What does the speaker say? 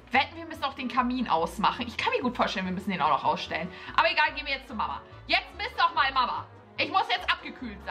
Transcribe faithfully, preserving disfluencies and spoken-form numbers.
Wetten, wir müssen auch den Kamin ausmachen. Ich kann mir gut vorstellen, wir müssen den auch noch ausstellen. Aber egal, gehen wir jetzt zu Mama. Jetzt bist doch mal Mama. Ich muss jetzt abgekühlt sein.